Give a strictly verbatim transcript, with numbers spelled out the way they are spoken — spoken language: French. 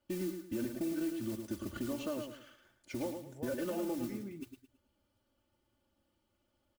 Et il y a les congrès qui doivent être pris en charge. Tu vois, il y a énormément de... Oui, oui.